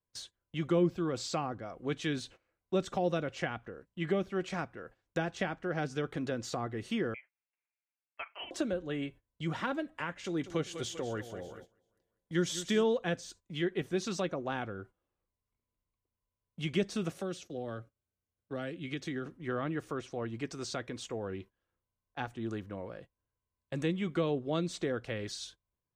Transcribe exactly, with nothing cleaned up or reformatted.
you go through a saga, which is, let's call that a chapter. You go through a chapter. That chapter has their condensed saga here. Ultimately, you haven't actually pushed the story forward. You're still at, you're, if this is like a ladder, you get to the first floor, right? You get to your, you're on your first floor, you get to the second story after you leave Norway. And then you go one staircase,